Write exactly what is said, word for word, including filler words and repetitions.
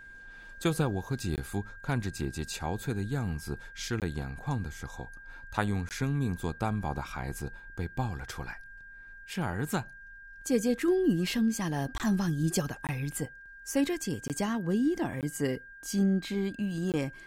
就在我和姐夫看着姐姐憔悴的样子湿了眼眶的时候，他用生命做担保的孩子被抱了出来，是儿子。姐姐终于生下了盼望已久的儿子。随着姐姐家唯一的儿子金枝玉叶